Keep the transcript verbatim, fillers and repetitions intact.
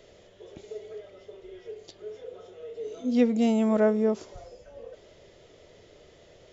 евгений муравьев